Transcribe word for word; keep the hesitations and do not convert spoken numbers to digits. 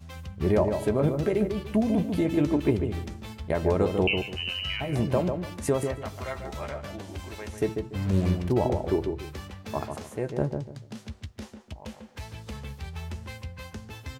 Virei, ó, você vai recuperei tudo que aquilo que eu perdi. E agora eu tô... Mas então, se eu acertar por agora, o lucro vai ser muito alto. Ó, acerta.